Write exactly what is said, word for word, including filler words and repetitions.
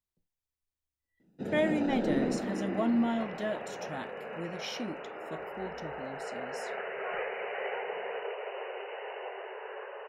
Prairie Meadows has a one-mile dirt track with a chute for quarter horses.